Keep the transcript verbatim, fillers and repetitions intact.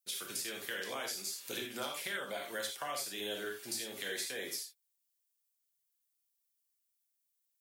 for concealed carry license, but who do not care about reciprocity in other concealed carry states.